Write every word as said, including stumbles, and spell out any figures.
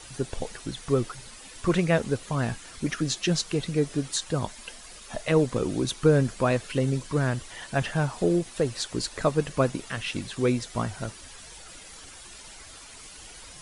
The pot was broken, putting out the fire, which was just getting a good start. Her elbow was burned by a flaming brand, and her whole face was covered by the ashes raised by her.